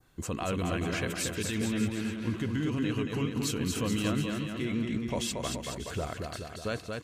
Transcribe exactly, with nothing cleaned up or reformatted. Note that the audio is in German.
von allgemeinen Geschäftsbedingungen und Gebühren ihre Kunden zu informieren, gegen die Postbank geklagt. Seit